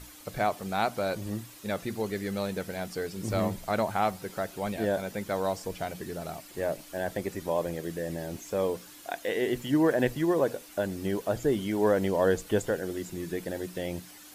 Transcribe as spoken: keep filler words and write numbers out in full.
apart from that, but mm-hmm. you know, people will give you a million different answers, and mm-hmm. so I don't have the correct one yet, yeah. and I think that we're all still trying to figure that out. Yeah, and I think it's evolving every day, man. So if you were, and if you were like a new, let's say you were a new artist just starting to release music and everything,